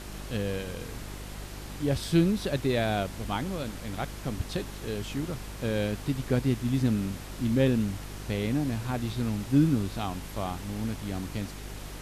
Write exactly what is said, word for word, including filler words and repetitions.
Øh, jeg synes, at det er på mange måder en, en ret kompetent øh, shooter. Øh, det de gør, det er, at de ligesom imellem banerne har de sådan nogle vidneudsagn fra nogle af de amerikanske